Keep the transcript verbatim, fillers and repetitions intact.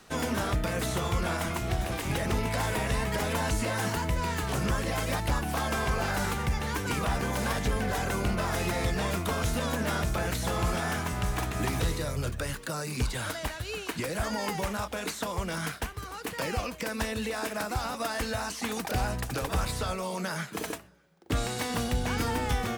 Una persona que nunca le resta gracia, pues no hi havia cap farola i va donar llum la rumba i en el cos d'una persona li deien el pescadilla i era molt bona persona, però el que més li agradava és la ciutat de Barcelona.